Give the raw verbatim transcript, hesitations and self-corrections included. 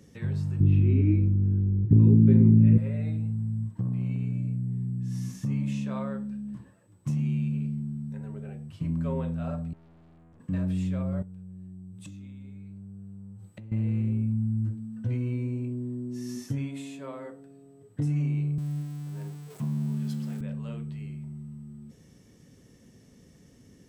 There's the G, open A, B, C sharp, D, and then we're going to keep going up, F sharp, G, A, B, C sharp, D, and then we'll just play that low D.